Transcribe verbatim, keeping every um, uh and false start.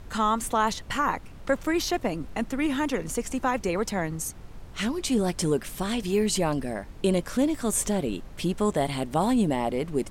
com slash pack for free shipping and three sixty-five day returns. How would you like to look five years younger? In a clinical study, people that had volume added with